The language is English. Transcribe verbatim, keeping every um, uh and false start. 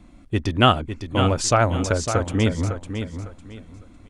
It did not, it did not unless silence had such meaning.